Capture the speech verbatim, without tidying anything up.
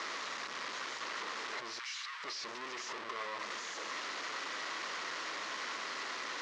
За что посадили Фургала?